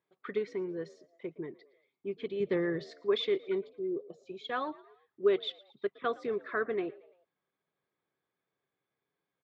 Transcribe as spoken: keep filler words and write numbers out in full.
producing this pigment. You could either squish it into a seashell, which the calcium carbonate